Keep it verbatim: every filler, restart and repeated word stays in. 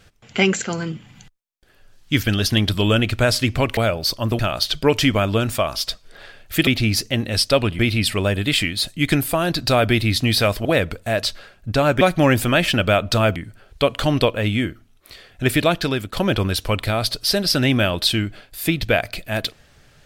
Thanks, Colin. You've been listening to the Learning Capacity Podcast Wales on the cast, brought to you by LearnFast. For diabetes N S W diabetes-related issues, you can find Diabetes New South Wales web at diabetes. Like more information about diabetes dot com dot a u. And if you'd like to leave a comment on this podcast, send us an email to feedback at